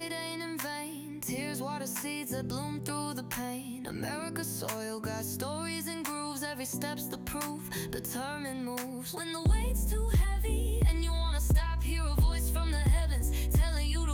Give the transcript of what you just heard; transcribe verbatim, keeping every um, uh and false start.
It ain't in vain. Tears water seeds that bloom through the pain. America's soil got stories and grooves. Every step's the proof, determined moves. When the weight's too heavy and you wanna stop, hear a voice from the heavens telling you to